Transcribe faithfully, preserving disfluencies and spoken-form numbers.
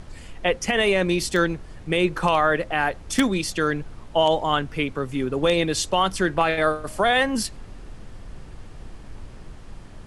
at ten a.m. Eastern, made card at two Eastern, all on pay-per-view. The weigh-in is sponsored by our friends